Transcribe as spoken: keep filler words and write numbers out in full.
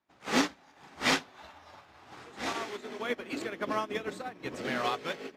Was in the way, but he's going to come around the other side and get some air off it.